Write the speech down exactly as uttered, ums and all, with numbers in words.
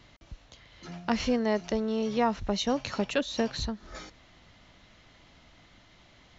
афина это не я в поселке хочу секса